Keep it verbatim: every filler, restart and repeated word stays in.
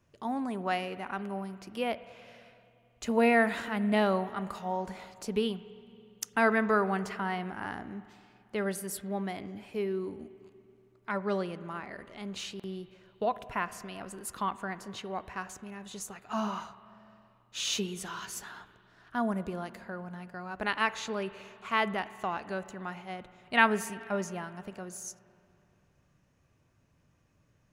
The only way that I'm going to get to where I know I'm called to be. I remember one time um, there was this woman who I really admired, and she walked past me. I was at this conference, and she walked past me, and I was just like, oh, she's awesome. I want to be like her when I grow up. And I actually had that thought go through my head. And I was I was young. I think I was